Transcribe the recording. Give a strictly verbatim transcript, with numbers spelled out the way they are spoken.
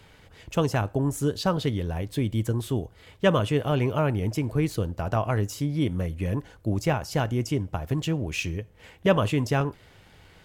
创下公司上市以来最低增速。亚马逊二零二二年净亏损达到二十七亿美元，股价下跌近百分之五十。亚马逊将